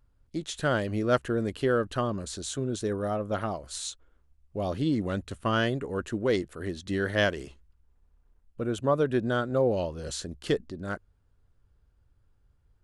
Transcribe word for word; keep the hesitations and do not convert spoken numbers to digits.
Each time he left her in the care of Thomas as soon as they were out of the house, while he went to find or to wait for his dear Hattie. But his mother did not know all this, and Kit did not